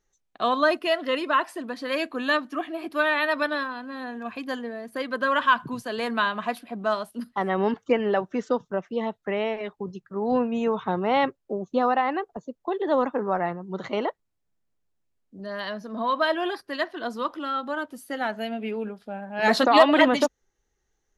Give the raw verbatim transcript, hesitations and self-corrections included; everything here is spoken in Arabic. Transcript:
والله كان غريب، عكس البشريه كلها بتروح ناحيه ورق العنب، انا انا الوحيده اللي سايبه ده ورايحه على الكوسه اللي هي ما ما حدش بيحبها اصلا. انا ممكن لو في سفرة فيها فراخ وديك رومي وحمام وفيها ورق عنب اسيب كل ده واروح للورق عنب، متخيلة؟ ده ما هو بقى لولا اختلاف الاذواق لبارت السلع زي ما بيقولوا، فعشان بس كده عمري ما محدش. شفت